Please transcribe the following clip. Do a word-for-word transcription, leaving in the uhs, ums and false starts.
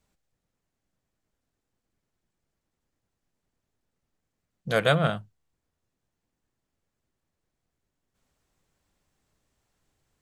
Öyle mi?